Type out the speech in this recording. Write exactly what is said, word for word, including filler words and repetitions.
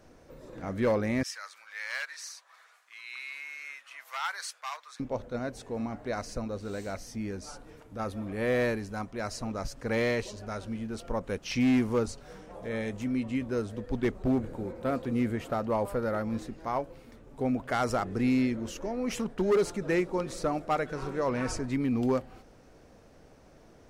a violência às mulheres e de várias pautas importantes, como a ampliação das delegacias das mulheres, da ampliação das creches, das medidas protetivas, é, de medidas do poder público, tanto em nível estadual, federal e municipal, como casa-abrigos, como estruturas que deem condição para que essa violência diminua